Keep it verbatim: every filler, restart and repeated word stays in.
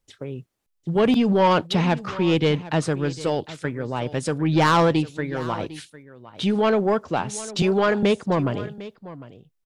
three. What do you want to have created as a result for your life, as a reality for your life? Do you want to work less? Do you want to make more money?